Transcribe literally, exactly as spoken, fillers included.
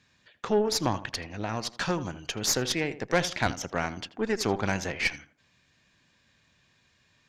Cause Marketing allows Komen to associate the breast cancer brand with its organization.